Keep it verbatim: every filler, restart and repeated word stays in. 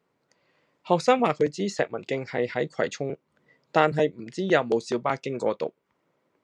學生話佢知石文徑係喺葵涌，但係唔知有冇小巴經嗰度